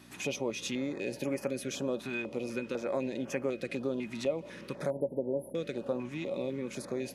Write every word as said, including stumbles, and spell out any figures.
w przeszłości. Z drugiej strony słyszymy od prezydenta, że on niczego takiego nie widział. To prawdopodobieństwo, tak jak pan mówi, ono mimo wszystko jest